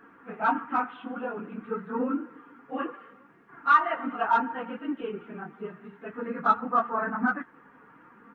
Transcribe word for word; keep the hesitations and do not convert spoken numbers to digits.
für Ganztagsschule und Inklusion und alle unsere Anträge sind gegenfinanziert, wie es der Kollege Baku war vorher nochmal